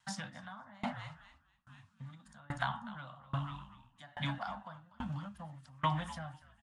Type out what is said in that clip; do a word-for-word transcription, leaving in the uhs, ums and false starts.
sửa cho nó đấy rồi tắm rồi chặt dù bão quanh cũng nó cùng luôn hết trơn.